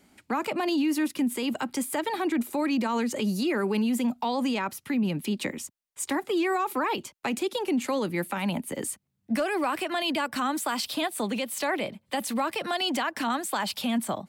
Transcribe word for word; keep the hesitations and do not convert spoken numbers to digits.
Rocket Money users can save up to seven hundred forty dollars a year when using all the app's premium features. Start the year off right by taking control of your finances. Go to rocketmoney.com slash cancel to get started. That's rocketmoney.com slash cancel.